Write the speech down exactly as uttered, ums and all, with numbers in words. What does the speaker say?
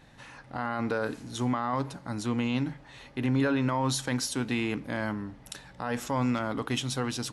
and uh, zoom out and zoom in. It immediately knows, thanks to the um, iPhone uh, location services